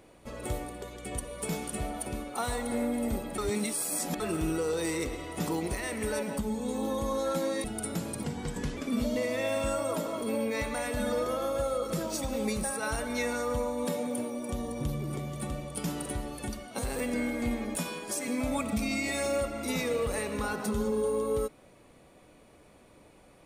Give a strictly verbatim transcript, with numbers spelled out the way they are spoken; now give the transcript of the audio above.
Anh tôi như xuân lời cùng em lần cuối. Nếu ngày mai lỡ chúng mình xa nhau, anh xin muôn kiếp yêu em mà thôi.